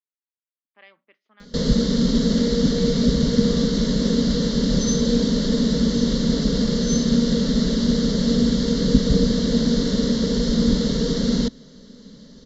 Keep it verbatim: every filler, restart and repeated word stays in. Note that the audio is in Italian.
Farei un personaggio